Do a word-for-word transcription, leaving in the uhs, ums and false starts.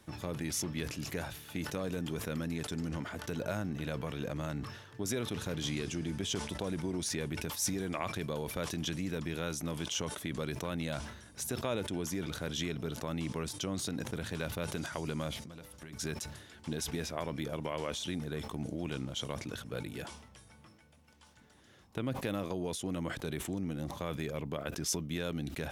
إنقاذ صبية الكهف في تايلاند وثمانية منهم حتى الآن إلى بر الأمان. وزيرة الخارجية جولي بيشوب تطالب روسيا بتفسير عقب وفاة جديدة بغاز نوفيتشوك في بريطانيا. استقالة وزير الخارجية البريطاني بوريس جونسون إثر خلافات حول ملف بريكزيت. من إس بي إس عربي أربعة وعشرين إليكم أولى النشرات الإخبارية. تمكن غواصون محترفون من إنقاذ أربعة صبية من كهف